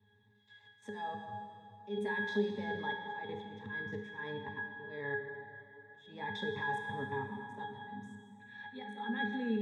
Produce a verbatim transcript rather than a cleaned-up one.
So it's actually been like quite a few times of trying that where she actually has come around sometimes. Yes, I'm actually